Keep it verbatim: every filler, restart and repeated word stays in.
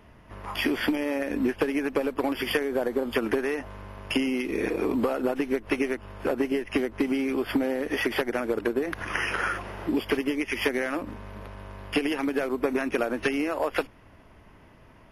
उसमें जिस तरीके से पहले प्रौढ़ शिक्षा के कार्यक्रम चलते थे कि अधिक व्यक्ति के अधिक एज के व्यक्ति भी उसमें शिक्षा ग्रहण करते थे, उस तरीके की शिक्षा ग्रहण के लिए हमें जागरूकता अभियान चलाने चाहिए और सब